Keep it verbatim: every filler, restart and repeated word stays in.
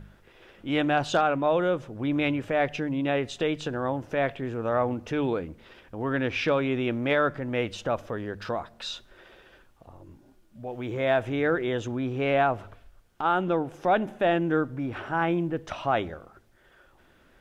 E M S Automotive, we manufacture in the United States in our own factories with our own tooling. And we're going to show you the American-made stuff for your trucks. Um, what we have here is we have on the front fender behind the tire,